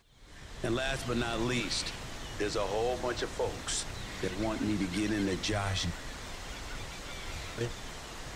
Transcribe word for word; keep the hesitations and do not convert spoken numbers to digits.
And last but not least, there's a whole bunch of folks that want me to get into Josh.